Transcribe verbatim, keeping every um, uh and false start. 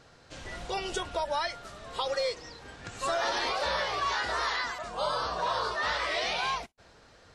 恭祝各位後年歲歲